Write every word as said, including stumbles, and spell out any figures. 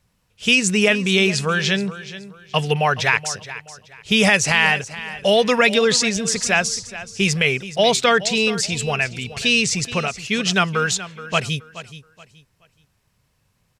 He's the N B A's version of Lamar Jackson. He has had all the regular season success. He's made all-star teams. He's won M V Ps. He's put up huge numbers, but he